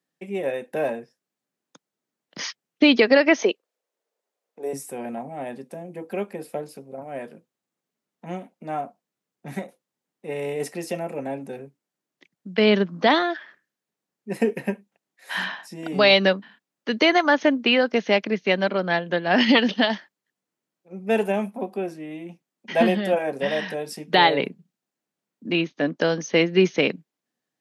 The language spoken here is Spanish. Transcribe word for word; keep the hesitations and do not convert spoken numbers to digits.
guía detrás. Sí, yo creo que sí. Listo, bueno, vamos a ver. Yo, también, yo creo que es falso, pero vamos a ver. Mm, no. eh, es Cristiano Ronaldo. ¿Verdad? Sí. Bueno, tiene más sentido que sea Cristiano Ronaldo, la verdad. Verdad, un poco, sí. Dale tú a ver, dale tú a ver si Dale. Puedo. Listo, entonces dice,